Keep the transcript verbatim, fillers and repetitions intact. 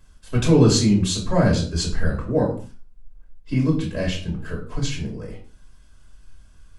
Spatola seemed surprised at this apparent warmth. He looked at Ashton-Kirk questioningly.